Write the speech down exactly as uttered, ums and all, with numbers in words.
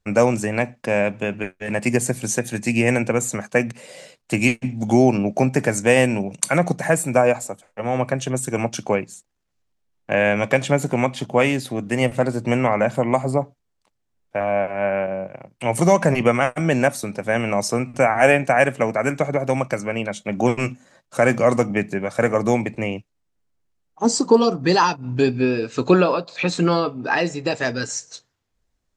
داونز هناك آه، ب- ب- بنتيجة صفر صفر، تيجي هنا انت بس محتاج تجيب جون وكنت كسبان، وانا كنت حاسس ان ده هيحصل، فما هو ما كانش ماسك الماتش كويس. آه، ما كانش ماسك الماتش كويس والدنيا فلتت منه على اخر لحظة. آه، المفروض هو كان يبقى مأمن نفسه، انت فاهم ان اصلا انت عارف انت عارف لو اتعادلت واحد واحد هم الكسبانين عشان الجون خارج ارضك، بتبقى خارج ارضهم باتنين. حس كولر بيلعب ب... ب... في كل اوقات تحس ان هو عايز يدافع بس.